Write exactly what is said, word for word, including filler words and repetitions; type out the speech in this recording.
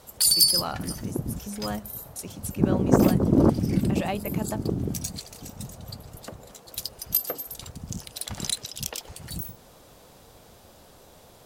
cítila no, fyzicky zle, psychicky veľmi zle. A že aj taká tá...